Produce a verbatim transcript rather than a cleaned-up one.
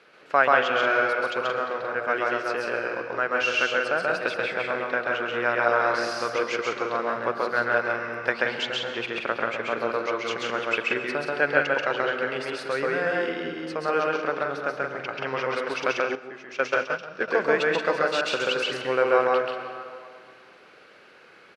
Fajnie, że rozpoczynamy tę rywalizację od najwyższego C. Jesteśmy świadomi tego, że Jara jest dobrze przygotowana pod względem technicznym, gdzieś potrafią się bardzo dobrze utrzymywać przy piłce. Ten mecz pokaże, w jakim miejscu stoimy i co należy poprawić w następnych meczach. Nie możemy spuszczać już przed meczem, tylko wyjść, pokazać przede wszystkim wolę walki.